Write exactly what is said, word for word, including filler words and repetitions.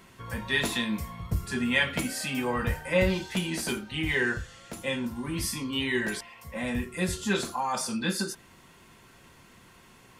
addition to the M P C or to any piece of gear in recent years, and it's just awesome. This is